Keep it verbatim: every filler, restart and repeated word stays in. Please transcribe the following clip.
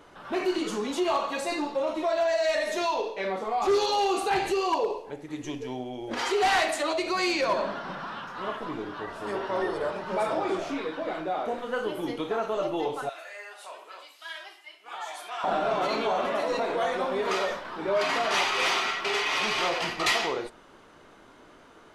Mettiti giù, in ginocchio, seduto, non ti voglio vedere, giù! Eh, ma sono... Giù, stai giù! Mettiti giù, giù! Silenzio, lo dico io! Non ho capito di corso. Io ho paura, non posso. Ma puoi uscire, puoi andare. Ti hanno dato tutto, ti ha dato la borsa. Eh, lo so, però... Ci spara, questo è... No, ci spara! No, no, no, mettiti qua, io non mi devo alzare. Per favore.